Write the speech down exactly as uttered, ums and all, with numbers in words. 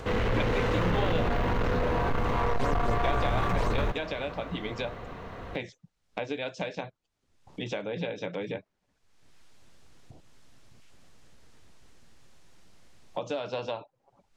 肯定听过的。不要讲啊，要要讲的团体名字，可以，还是你要猜一下？你想等一下，想等一下。我知道，知道，知道。